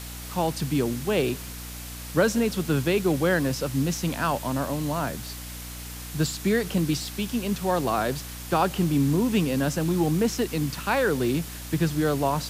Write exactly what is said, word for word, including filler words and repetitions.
call to be awake resonates with the vague awareness of missing out on our own lives. The Spirit can be speaking into our lives, God can be moving in us, and we will miss it entirely because we are lost